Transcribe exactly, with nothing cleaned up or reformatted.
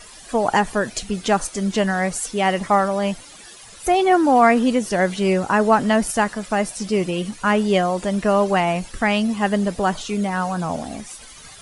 full effort to be just and generous, he added heartily. Say no more, he deserves you. I want no sacrifice to duty. I yield and go away, praying heaven to bless you now and always.